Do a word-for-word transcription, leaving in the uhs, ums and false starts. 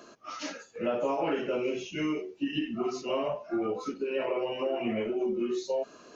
La parole est à Monsieur Philippe Gosselin, pour soutenir l'amendement numéro deux cent.